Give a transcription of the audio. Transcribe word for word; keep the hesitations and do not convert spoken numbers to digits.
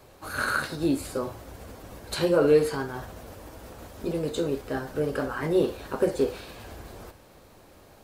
막 이게 있어. 자기가 왜 사나 이런 게 좀 있다. 그러니까 많이 아까 이제